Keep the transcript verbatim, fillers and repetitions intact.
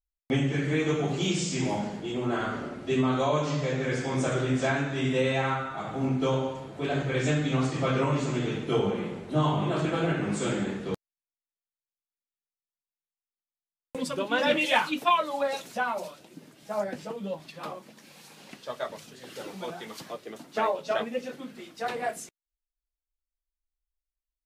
Mentre credo pochissimo in una demagogica e responsabilizzante idea, appunto, quella che per esempio i nostri padroni sono i lettori. No, i nostri padroni non sono i lettori. Domani i follower. Ciao. Ciao ragazzi, saluto. Ciao. Ciao capo, ci sentiamo. Ottimo, ottimo. Ciao, ciao, ciao, arrivederci a tutti. Ciao ragazzi.